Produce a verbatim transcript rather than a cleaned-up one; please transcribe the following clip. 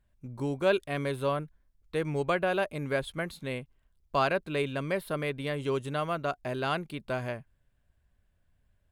Google, Amazon ਤੇ Mubadala investments ਨੇ ਭਾਰਤ ਲਈ ਲੰਮੇ ਸਮੇਂ ਦੀਆਂ ਯੋਜਨਾਵਾਂ ਦਾ ਐਲਾਨ ਕੀਤਾ ਹੈ।